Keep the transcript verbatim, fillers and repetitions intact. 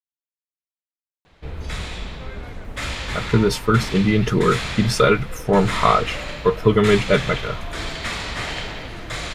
After this first Indian tour, he decided to perform Hajj, or pilgrimage at Mecca.